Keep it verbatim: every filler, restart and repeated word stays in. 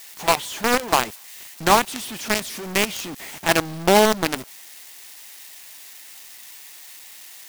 across her life, not just a transformation at a moment of